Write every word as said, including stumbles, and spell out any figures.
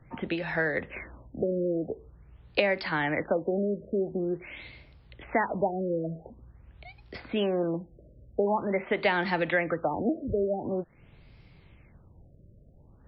to be heard. They need airtime. It's like they need to be sat down with, seen. They want me to sit down and have a drink with them. They want me